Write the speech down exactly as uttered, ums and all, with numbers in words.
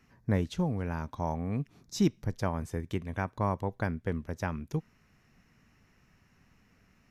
ในช่วงเวลาของชีพจรเศรษฐกิจนะครับก็พบกันเป็นประจำทุก